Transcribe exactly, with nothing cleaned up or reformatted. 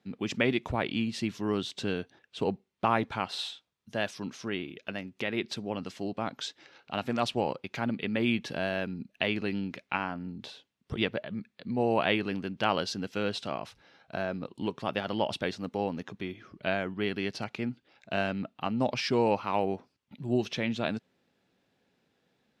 which made it quite easy for us to sort of bypass their front three and then get it to one of the fullbacks. And I think that's what it kind of it made um, Ayling and yeah, but more Ayling than Dallas in the first half um, looked like they had a lot of space on the ball and they could be uh, really attacking. Um, I'm not sure how the Wolves changed that in the